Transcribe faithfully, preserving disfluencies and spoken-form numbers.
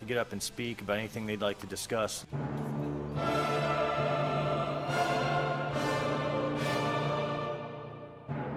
to get up and speak about anything they'd like to discuss.